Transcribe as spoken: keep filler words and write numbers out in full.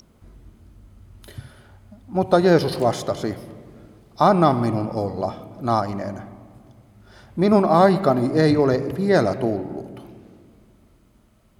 Mutta Jeesus vastasi, anna minun olla, nainen. Minun aikani ei ole vielä tullut.